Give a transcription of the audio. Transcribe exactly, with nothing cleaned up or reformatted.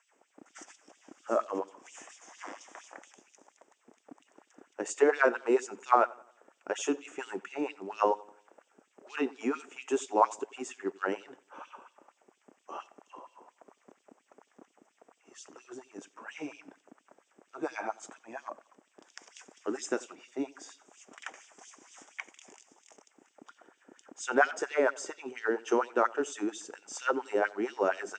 Uh-oh. I stared at the maze and thought, I should be feeling pain. Well, wouldn't you if you just lost a piece of your brain? Uh-oh. He's losing his brain. Look at how it's coming out. Or at least that's what he thinks. So now today I'm sitting here enjoying Doctor Seuss, and suddenly I realize that